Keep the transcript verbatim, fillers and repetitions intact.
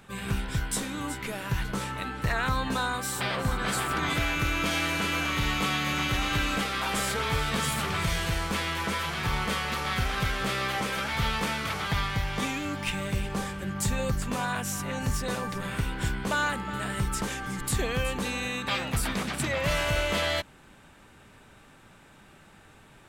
to God, and now my soul is free. My soul is free. You came and took my sins away. My night, you turned it into day.